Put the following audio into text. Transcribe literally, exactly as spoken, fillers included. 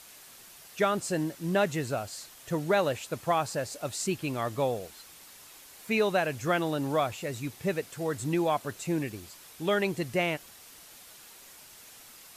Johnson nudges us to relish the process of seeking our goals. Feel that adrenaline rush as you pivot towards new opportunities, learning to dance.